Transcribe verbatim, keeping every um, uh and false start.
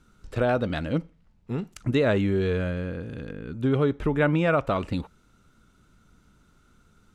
träder med nu. Mm. Det är ju, du har ju programmerat allting.